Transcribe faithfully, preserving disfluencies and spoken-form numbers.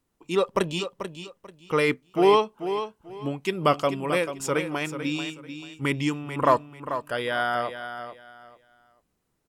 il, pergi pergi Claypool mungkin bakal mulai sering main di medium route kayak